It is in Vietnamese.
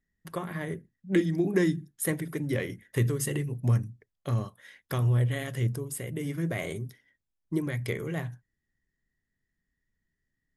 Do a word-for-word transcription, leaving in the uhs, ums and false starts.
có ai đi muốn đi xem phim kinh dị thì tôi sẽ đi một mình. ờ Còn ngoài ra thì tôi sẽ đi với bạn, nhưng mà kiểu là